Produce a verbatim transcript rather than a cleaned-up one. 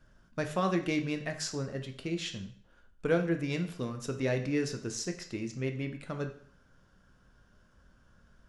My father gave me an excellent education, but under the influence of the ideas of the sixties made me become a